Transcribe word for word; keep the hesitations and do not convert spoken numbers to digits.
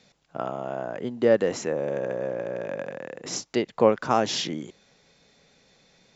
uh India there's a state called Kashi